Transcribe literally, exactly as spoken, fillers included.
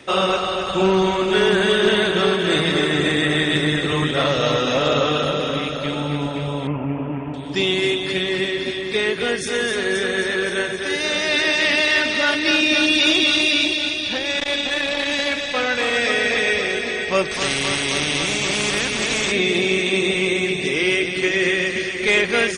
खून हमें रुला क्यों देख के गज़रते गनी फैले पड़े फकीर देख के